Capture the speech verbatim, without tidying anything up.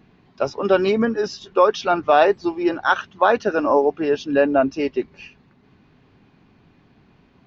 Das Unternehmen ist deutschlandweit sowie in acht weiteren europäischen Ländern tätig.